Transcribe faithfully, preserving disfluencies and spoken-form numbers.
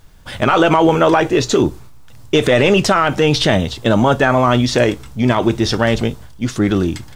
And I let my woman know like this too. If at any time things change, in a month down the line you say you're not with this arrangement, you free to leave.